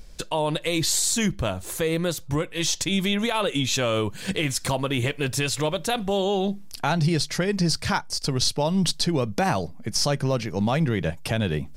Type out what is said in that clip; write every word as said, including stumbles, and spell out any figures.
on a super famous British T V reality show. It's comedy hypnotist Robert Temple. And he has trained his cats to respond to a bell. It's psychological mind reader Kennedy.